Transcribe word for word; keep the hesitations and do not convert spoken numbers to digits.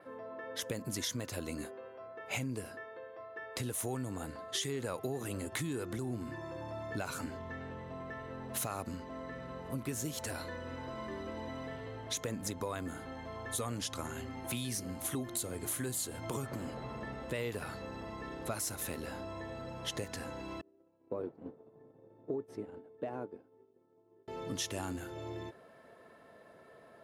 Spenden Sie Schmetterlinge, Hände, Telefonnummern, Schilder, Ohrringe, Kühe, Blumen, Lachen, Farben und Gesichter. Spenden Sie Bäume, Sonnenstrahlen, Wiesen, Flugzeuge, Flüsse, Brücken, Wälder, Wasserfälle, Städte, Wolken, Ozeane, Berge und Sterne.